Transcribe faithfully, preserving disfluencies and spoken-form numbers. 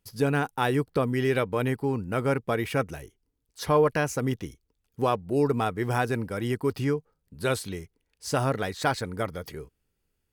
जना आयुक्त मिलेर बनेको नगर परिषद्लाई छवटा समिति वा बोर्डमा विभाजन गरिएको थियो जसले सहरलाई शासन गर्दथ्यो।